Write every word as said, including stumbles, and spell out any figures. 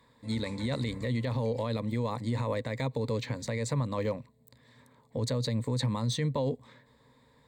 二零二一年一月一號，我係林耀華，以下為大家報道詳細嘅新聞內容。澳洲政府尋晚宣布，